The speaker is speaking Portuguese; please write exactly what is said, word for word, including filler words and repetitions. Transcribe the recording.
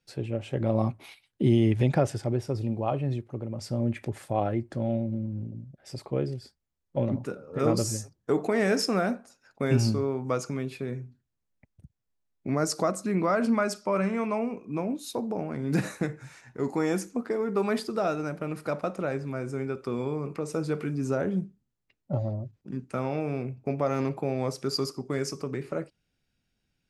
Você já chega lá. E vem cá, você sabe essas linguagens de programação, tipo Python, essas coisas? Ou não? Então, Tem eu, nada a ver. s- eu conheço, né? Uhum. Conheço basicamente umas quatro linguagens, mas porém eu não, não sou bom ainda. Eu conheço porque eu dou uma estudada, né? Para não ficar para trás, mas eu ainda tô no processo de aprendizagem. Aham. Então, comparando com as pessoas que eu conheço, eu tô bem fraquinho.